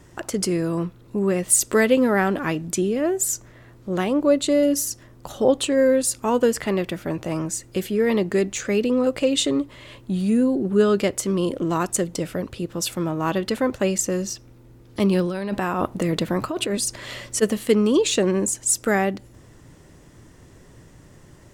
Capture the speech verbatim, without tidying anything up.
to do with spreading around ideas, languages, cultures, all those kind of different things. If you're in a good trading location, you will get to meet lots of different peoples from a lot of different places, and you'll learn about their different cultures. So the Phoenicians spread